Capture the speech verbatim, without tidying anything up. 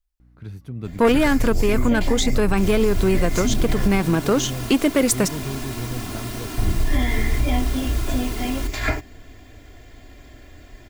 Πολλοί άνθρωποι έχουν ακούσει το Ευαγγέλιο του ύδατος και του πνεύματος, είτε περιστασιακά